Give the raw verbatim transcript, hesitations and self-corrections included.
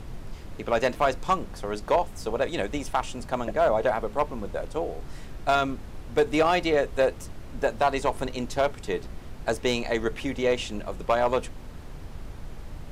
People identify as punks or as goths or whatever. You know, these fashions come and go. I don't have a problem with that at all. Um, but the idea that, that that is often interpreted as being a repudiation of the biological